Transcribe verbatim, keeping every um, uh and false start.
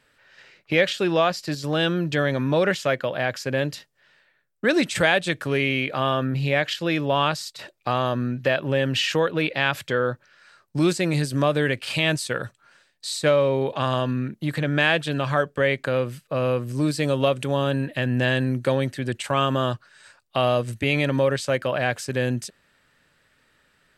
He actually lost his limb during a motorcycle accident. Really tragically, um, he actually lost um, that limb shortly after losing his mother to cancer. So um, you can imagine the heartbreak of of losing a loved one and then going through the trauma of being in a motorcycle accident.